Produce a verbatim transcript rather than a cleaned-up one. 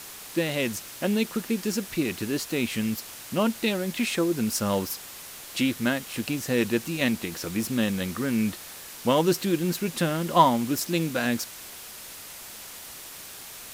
their heads, and they quickly disappeared to their stations, not daring to show themselves. Chief Matt shook his head at the antics of his men and grinned, while the students returned armed with sling bags.